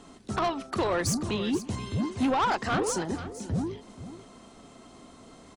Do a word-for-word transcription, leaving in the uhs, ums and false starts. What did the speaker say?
Of course, B. You are a consonant.